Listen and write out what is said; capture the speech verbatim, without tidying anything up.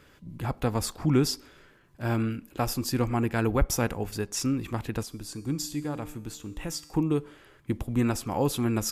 habt da was Cooles, ähm, lass uns dir doch mal eine geile Website aufsetzen. Ich mache dir das ein bisschen günstiger, dafür bist du ein Testkunde. Wir probieren das mal aus und wenn das